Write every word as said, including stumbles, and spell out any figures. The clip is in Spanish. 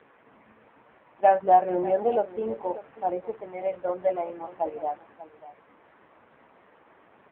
Tras la reunión de los cinco, parece tener el don de la inmortalidad.